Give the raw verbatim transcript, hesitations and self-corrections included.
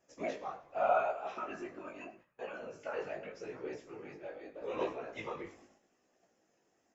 sweet spot. Uh, how does it go again? I don't know the size I grips anyways for the waist back. But no, no, even before.